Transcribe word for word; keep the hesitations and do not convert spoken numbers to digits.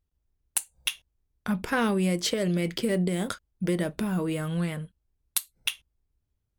Apar wiye acel med ki adek bedo apar wiye angwen.